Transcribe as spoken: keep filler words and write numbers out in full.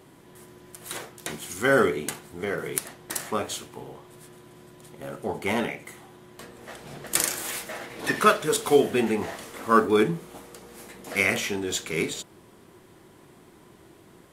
It's very, very flexible and organic. To cut this cold bending hardwood, ash in this case,